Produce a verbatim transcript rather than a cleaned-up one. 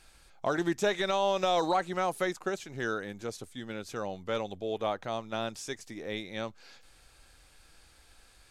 are going to be taking on uh, Rocky Mount Faith Christian here in just a few minutes here on bet on the bull dot com, nine sixty a m